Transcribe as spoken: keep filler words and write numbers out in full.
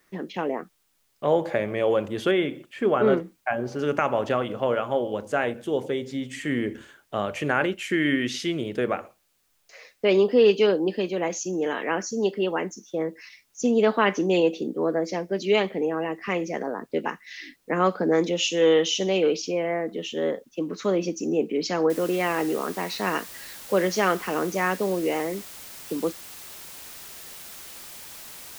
很漂亮。OK， 没有问题。所以去完了凯恩斯这个大堡礁以后，嗯、然后我再坐飞机去呃去哪里？去悉尼，对吧？对，你可以就你可以就来悉尼了，然后悉尼可以玩几天。悉尼的话景点也挺多的，像歌剧院肯定要来看一下的了，对吧？然后可能就是室内有一些就是挺不错的一些景点，比如像维多利亚女王大厦，或者像塔朗加动物园，挺不错。